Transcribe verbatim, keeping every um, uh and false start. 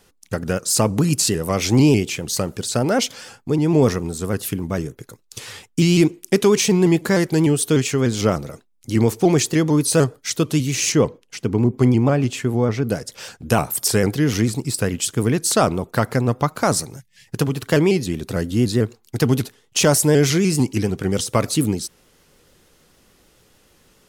когда событие важнее, чем сам персонаж, мы не можем называть фильм байопиком. И это очень намекает на неустойчивость жанра. Ему в помощь требуется что-то еще, чтобы мы понимали, чего ожидать. Да, в центре жизнь исторического лица, но как она показана? Это будет комедия или трагедия? Это будет частная жизнь или, например, спортивный